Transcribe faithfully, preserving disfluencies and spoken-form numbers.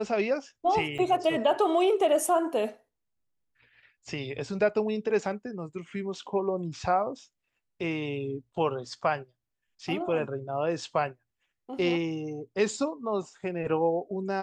¿Lo sabías? No, Sí, fíjate, nosotros. dato muy interesante. Sí, es un dato muy interesante. Nosotros fuimos colonizados eh, por España, ¿sí? Por el Ah, reinado de España. ujú, Eh, eso nos generó una